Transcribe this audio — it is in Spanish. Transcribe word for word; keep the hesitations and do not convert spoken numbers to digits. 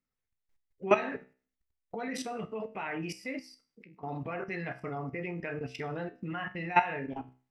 ¿Cuál, ¿Cuáles son los dos países que comparten la frontera internacional más larga